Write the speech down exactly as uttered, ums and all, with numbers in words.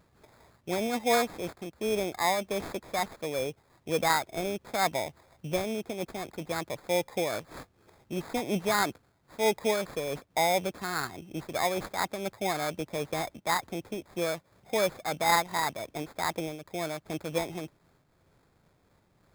When your horse is completing all of this successfully without any trouble, then you can attempt to jump a full course. You shouldn't jump full courses all the time. You should always stop in the corner because that, that can teach your horse a bad habit, and stopping in the corner can prevent him